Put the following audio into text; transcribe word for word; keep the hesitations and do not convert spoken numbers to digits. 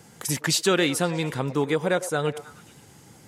그, 그 시절에 이상민 감독의 활약상을